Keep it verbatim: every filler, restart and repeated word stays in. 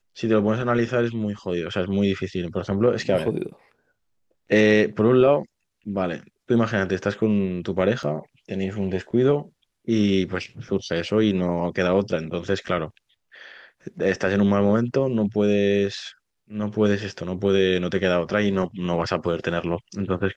Si te lo pones a analizar es muy jodido, o sea, es muy difícil. Por ejemplo, es que, a Muy ver, jodido. eh, por un lado, vale, tú imagínate, estás con tu pareja, tenéis un descuido y pues surge eso y no queda otra. Entonces, claro, estás en un mal momento, no puedes, no puedes esto, no puede, no te queda otra y no, no vas a poder tenerlo. Entonces,